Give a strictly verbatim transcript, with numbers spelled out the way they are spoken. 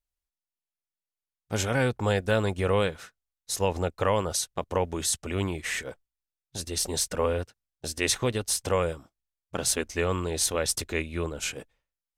Пожирают Майданы героев. Словно Кронос, попробуй сплюнь еще. Здесь не строят, здесь ходят строем. Просветленные свастикой юноши.